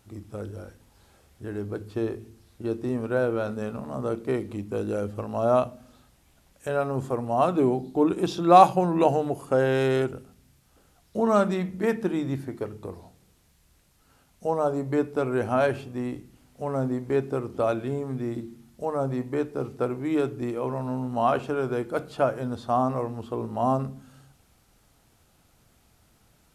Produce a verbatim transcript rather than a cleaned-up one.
किया जाए। जिहड़े बच्चे यतीम रह पैंदे ने उन्हां दा के किया जाए। फरमाया इन्हां नूं फरमा दिओ कुल इस्लाहुन लहुम खैर, उन्हां दी बेहतरी दी फिक्र करो, उन्हां दी बेहतर रिहाइश दी, उन्हां दी बेहतर तालीम दी, उन्हां दी बेहतर तरबियत दी और उन्होंने माशरे दा एक अच्छा इंसान और मुसलमान